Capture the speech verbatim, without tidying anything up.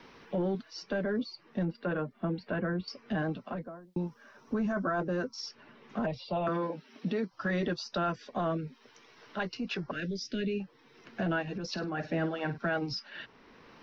old steaders instead of homesteaders, and I garden. We have rabbits. I sew, do creative stuff. Um, I teach a Bible study, and I just have my family and friends